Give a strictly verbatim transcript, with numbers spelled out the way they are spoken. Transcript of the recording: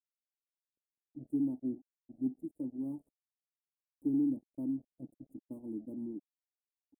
Démarrer. Veux-tu savoir quelle est la femme à qui tu parles d'amour?